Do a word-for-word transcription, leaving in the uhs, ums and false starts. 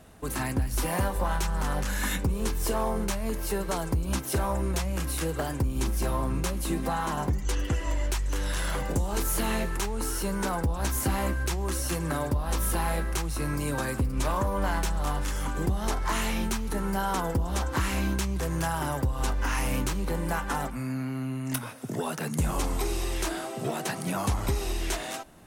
不猜那些话，你就没去吧，你就没去吧，你就没去吧。我才不信呢，我才不信呢，我才不信你会听够了。我爱你的呢，我爱你的呢，我爱你的呢。嗯，我的妞，我的妞。